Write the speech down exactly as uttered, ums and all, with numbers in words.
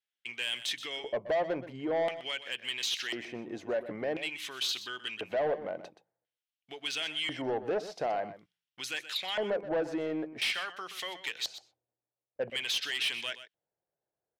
them to go above and beyond what administration is recommending for suburban development. What was unusual this time was that climate was in sharper focus. Administration let